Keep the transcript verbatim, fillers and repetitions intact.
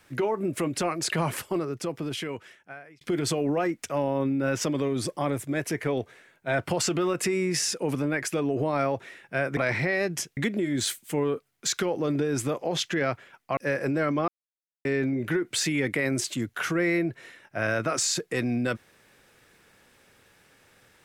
Gordon from Tartan Scarf on at the top of the show. Uh, he's put us all right on uh, some of those arithmetical uh, possibilities over the next little while. Uh, ahead, good news for Scotland is that Austria are uh, in their match in Group C against Ukraine. Uh, that's in... Uh,